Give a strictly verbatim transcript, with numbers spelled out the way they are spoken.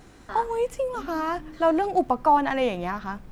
โอ้ยจริงเหรอคะแล้วเรื่องอุปกรณ์อะไรอย่างเงี้ยคะ